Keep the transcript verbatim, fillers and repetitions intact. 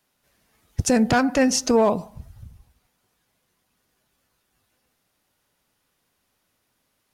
Chcem tamten stôl.